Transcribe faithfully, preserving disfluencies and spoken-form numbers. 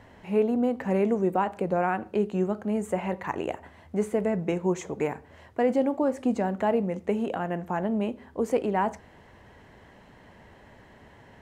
Heli में घरेलू विवाद के दौरान एक युवक ने जहर खा लिया, जिससे वह बेहोश हो गया। परिजनों को इसकी जानकारी मिलते ही आनन फानन में उसे इलाज